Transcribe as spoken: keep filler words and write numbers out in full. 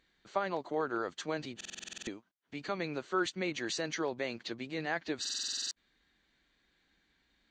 final quarter of twenty twenty-two, becoming the first major central bank to begin active